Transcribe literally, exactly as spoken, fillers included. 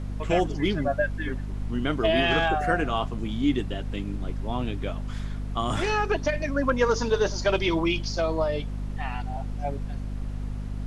told we about that too. Remember yeah. we ripped the credit off and we yeeted that thing like long ago. Uh, yeah, but technically when you listen to this, it's going to be a week, so like, I don't know. I would,